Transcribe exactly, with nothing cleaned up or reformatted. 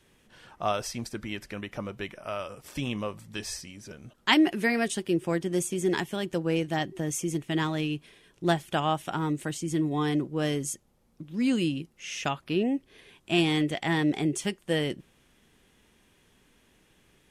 uh, seems to be it's going to become a big uh, theme of this season. I'm very much looking forward to this season. I feel like the way that the season finale left off um, for season one was really shocking and um, and took the